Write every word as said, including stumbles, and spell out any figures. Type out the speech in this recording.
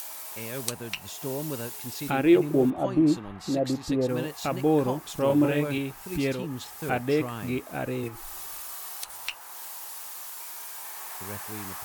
Ariyo kuom abich nyadi piero aboro romre gi piero adek gi ariyo.